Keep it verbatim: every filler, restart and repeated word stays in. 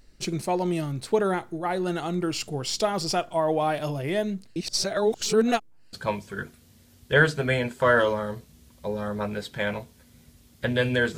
You can follow me on Twitter at Rylan underscore Styles. It's at R Y L A N. Come through. There's the main fire alarm alarm on this panel. And then there's